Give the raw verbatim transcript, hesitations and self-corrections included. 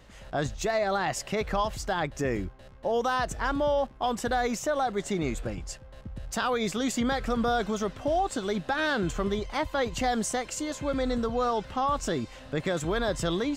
as J L S kick off Stag Do. All that and more on today's Celebrity Newsbeat. Towie's Lucy Mecklenburg was reportedly banned from the F H M Sexiest Women in the World party because winner Talisa